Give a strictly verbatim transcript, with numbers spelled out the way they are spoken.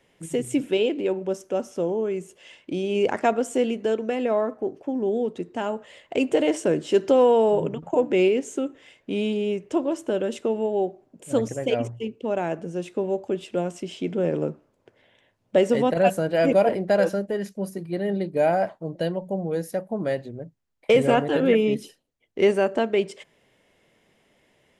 você se Uhum. vendo em algumas situações e acaba se lidando melhor com, com o luto e tal. É interessante. Eu tô no Uhum. começo e tô gostando. Acho que eu vou. Ah, São que seis legal. temporadas. Acho que eu vou continuar assistindo ela. Mas eu É vou atrás interessante. de Agora, recomendação. interessante eles conseguirem ligar um tema como esse à comédia, né? Que geralmente é difícil. Exatamente. Exatamente.